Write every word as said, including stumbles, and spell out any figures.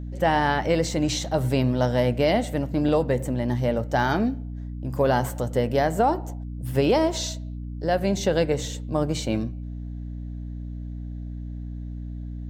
את האלה שנשאבים לרגש ונותנים לו בעצם לנהל אותם עם כל האסטרטגיה הזאת, ויש להבין שרגש מרגישים.